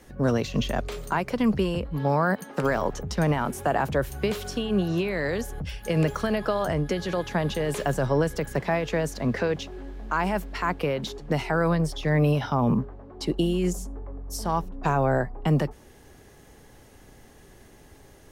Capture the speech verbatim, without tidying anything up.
relationship. I couldn't be more thrilled to announce that after fifteen years in the clinical and digital trenches as a holistic psychiatrist and coach, I have packaged the heroine's journey home to ease, soft power, and the